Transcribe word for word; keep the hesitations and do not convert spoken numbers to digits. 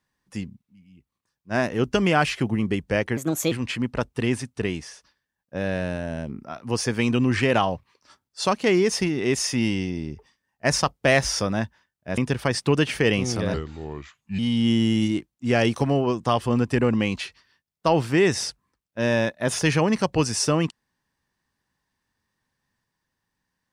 E, né? Eu também acho que o Green Bay Packers não seja um time para treze a três. É, você vendo no geral. Só que aí esse, esse, essa peça, né? A center faz toda a diferença, hum, né? É, e, e aí, como eu tava falando anteriormente, talvez é, essa seja a única posição em